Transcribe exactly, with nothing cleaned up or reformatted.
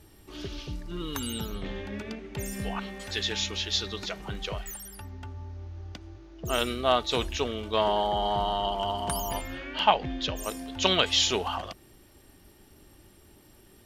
嗯，哇，这些书其实都讲很久哎。嗯，那就种个号角中尾树好了。